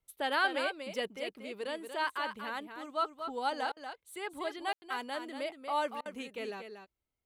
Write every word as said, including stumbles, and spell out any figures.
Restaurant जतेक विवरण सँ आ ध्यानपूर्वक खुऔलक से भोजनक आनन्द मे और वृद्धि कएलक।